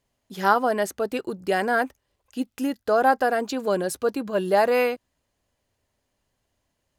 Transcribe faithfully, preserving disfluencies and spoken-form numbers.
ह्या वनस्पती उद्यानांत कितलीं तरातरांचीं वनस्पती भल्ल्या रे!